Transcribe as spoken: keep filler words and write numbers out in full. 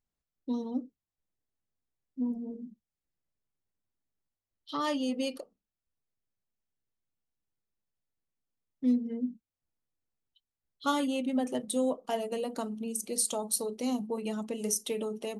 हम्म। हम्म। हाँ, ये भी एक। हम्म। हाँ, ये भी मतलब जो अलग अलग कंपनीज के स्टॉक्स होते हैं वो यहाँ पे लिस्टेड होते हैं,